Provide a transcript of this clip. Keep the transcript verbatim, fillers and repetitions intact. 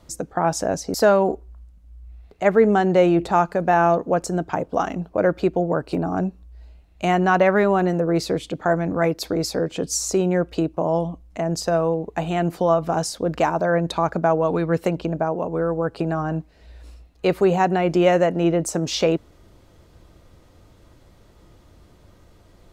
It's the process. So every Monday you talk about what's in the pipeline, what are people working on, and not everyone in the research department writes research, it's senior people, and so a handful of us would gather and talk about what we were thinking about, what we were working on. If we had an idea that needed some shape,